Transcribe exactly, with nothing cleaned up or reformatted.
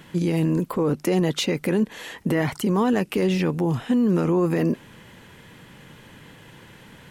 ين كو تينا تشكرن ده احتمالك جبوهن مروفن